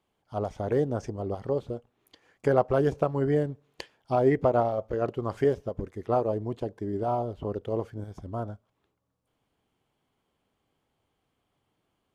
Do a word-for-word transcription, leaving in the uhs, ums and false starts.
a las Arenas y Malvarrosa, que la playa está muy bien ahí para pegarte una fiesta, porque claro, hay mucha actividad, sobre todo los fines de semana.